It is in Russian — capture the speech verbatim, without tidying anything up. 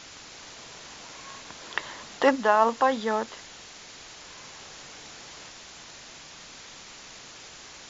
Ты долбоеб